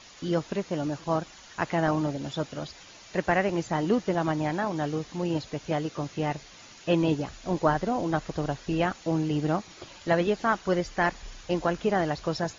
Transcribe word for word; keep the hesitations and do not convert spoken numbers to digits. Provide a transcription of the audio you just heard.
y ofrece lo mejor a cada uno de nosotros. Reparar en esa luz de la mañana, una luz muy especial, y confiar en ella. Un cuadro, una fotografía, un libro. La belleza puede estar en cualquiera de las cosas